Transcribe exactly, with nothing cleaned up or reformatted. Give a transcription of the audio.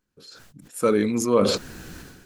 Sarayımız var.